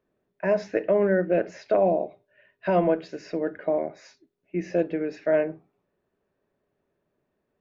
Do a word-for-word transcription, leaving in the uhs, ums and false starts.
"Ask the owner of that stall how much the sword costs," he said to his friend.